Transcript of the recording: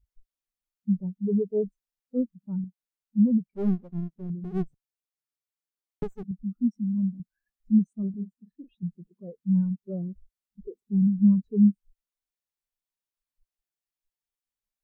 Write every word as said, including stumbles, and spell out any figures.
The visitors so far under the train that I'm going to use. This is an increasing wonder to Miss Sullivan's descriptions of the great renowned world with its burning mountains,